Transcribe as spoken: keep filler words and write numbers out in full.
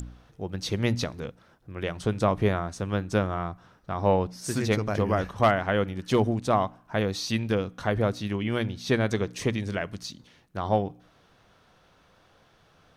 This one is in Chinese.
我们前面讲的什么两寸照片啊、身份证啊，然后四千九百块，还有你的旧护照，还有新的开票记录，因为你现在这个确定是来不及，然后